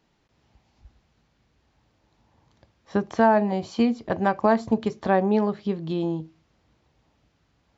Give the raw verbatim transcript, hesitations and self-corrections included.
социальная сеть одноклассники стромилов евгений